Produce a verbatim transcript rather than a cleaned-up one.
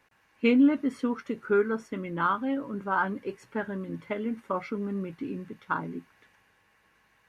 Henle besuchte Köhler Seminare und war an experimentellen Forschungen mit ihm beteiligt.